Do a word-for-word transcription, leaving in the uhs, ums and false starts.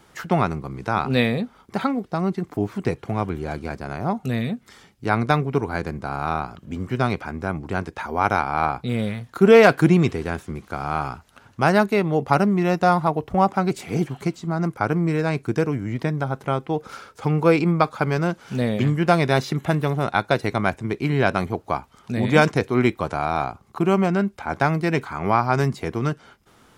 추동하는 겁니다. 네. 근데 한국당은 지금 보수 대통합을 이야기하잖아요. 네. 양당 구도로 가야 된다. 민주당에 반대하면 우리한테 다 와라. 예. 그래야 그림이 되지 않습니까? 만약에 뭐 바른미래당하고 통합한 게 제일 좋겠지만은 바른미래당이 그대로 유지된다 하더라도 선거에 임박하면은 네. 민주당에 대한 심판정선 아까 제가 말씀드린 일 야당 효과 네. 우리한테 쏠릴 거다. 그러면은 다당제를 강화하는 제도는